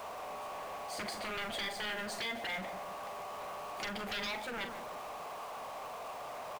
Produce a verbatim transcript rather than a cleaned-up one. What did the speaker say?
sixty-two inch S R and stand fan. Thank you for watching it.